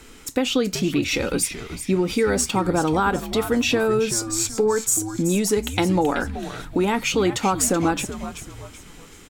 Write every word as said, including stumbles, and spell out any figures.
especially T V shows. You will hear us talk about a lot of different shows, sports, music, and more. We actually talk so much